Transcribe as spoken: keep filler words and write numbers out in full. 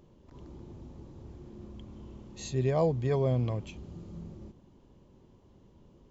сериал белая ночь